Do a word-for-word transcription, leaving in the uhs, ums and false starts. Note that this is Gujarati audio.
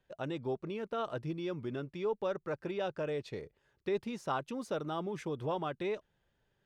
અને ગોપનીયતા અધિનિયમ વિનંતીઓ પર પ્રક્રિયા કરે છે, તેથી સાચું સરનામું શોધવા માટે